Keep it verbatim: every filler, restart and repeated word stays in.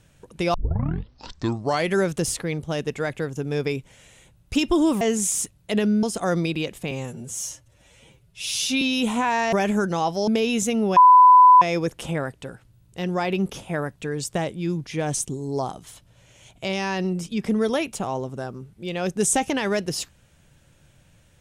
the the writer of the screenplay, the director of the movie, people who as and are immediate fans. She had read her novel amazing way with character and writing characters that you just love. And you can relate to all of them. You know, the second I read the